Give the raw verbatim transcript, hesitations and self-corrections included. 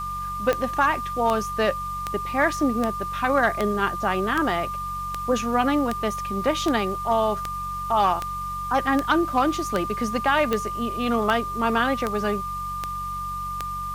But the fact was that the person who had the power in that dynamic was running with this conditioning of, uh, and unconsciously, because the guy was, you know, my, my manager was a